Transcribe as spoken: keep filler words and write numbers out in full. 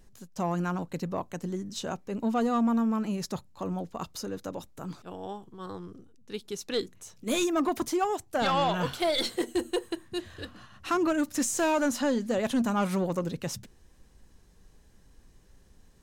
ett tag innan han åker tillbaka till Lidköping. Och vad gör man om man är i Stockholm och på absoluta botten? Ja, man dricker sprit. Nej, man går på teatern! Ja, okej. Okay. Han går upp till Söderns höjder. Jag tror inte han har råd att dricka sprit.